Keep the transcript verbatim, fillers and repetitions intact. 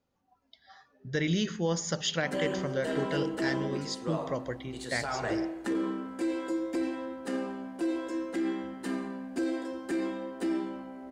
The relief was subtracted from the total annual school property tax bill.